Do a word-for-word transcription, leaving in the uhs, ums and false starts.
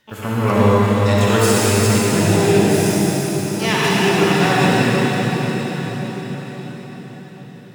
From Rome and